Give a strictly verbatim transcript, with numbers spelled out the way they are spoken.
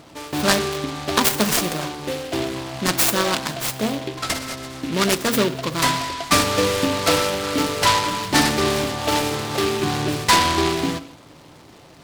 Asta včera napsala a čte Monika Zoubková.